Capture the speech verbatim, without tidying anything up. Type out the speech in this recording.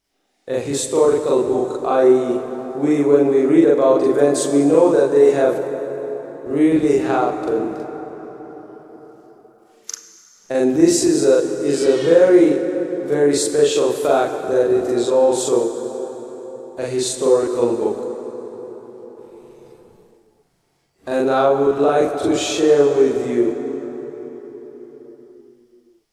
a historical book, that is, we, when we read about events, we know that they have really happened. And this is a, is a very, very special fact, that it is also a historical book. And I would like to share with you